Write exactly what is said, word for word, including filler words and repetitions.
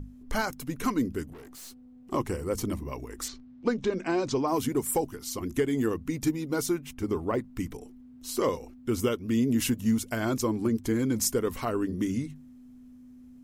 Path to becoming bigwigs. Okay, that's enough about wigs. LinkedIn Ads allows you to focus on getting your B two B message to the right people. So, does that mean you should use ads on LinkedIn instead of hiring me?